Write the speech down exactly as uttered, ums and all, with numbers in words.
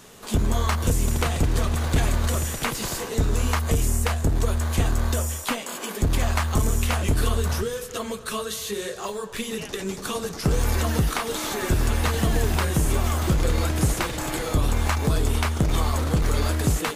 Keep on pussy back up, back up, get your shit and leave ASAP, bruh, capped up, can't even cap, I'm a cap. You call it drift, I'ma call it shit, I'll repeat it then. You call it drift, I'ma call it shit, put that on my wrist, whip it like a city girl, wait, uh, whip it like a city